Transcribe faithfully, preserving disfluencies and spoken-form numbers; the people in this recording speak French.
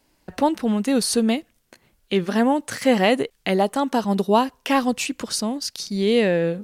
La pente pour monter au sommet est vraiment très raide. Elle atteint par endroits quarante-huit pour cent, ce qui est euh,